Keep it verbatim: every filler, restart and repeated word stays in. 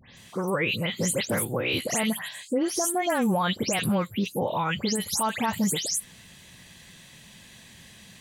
greatness in different ways. And this is something I want to get more people onto this podcast and just